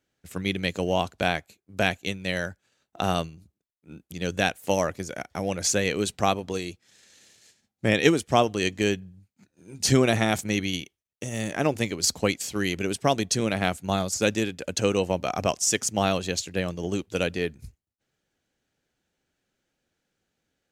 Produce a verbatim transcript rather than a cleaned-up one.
for me to make a walk back back in there, um, you know, that far, because I, I want to say it was probably, man, it was probably a good two and a half, maybe. Eh, I don't think it was quite three, but it was probably two and a half miles. Because I did a, a total of about, about six miles yesterday on the loop that I did.